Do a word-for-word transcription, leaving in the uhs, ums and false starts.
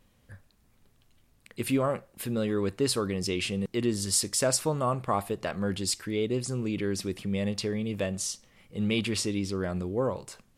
If you aren't familiar with this organization, it is a successful nonprofit that merges creatives and leaders with humanitarian events in major cities around the world.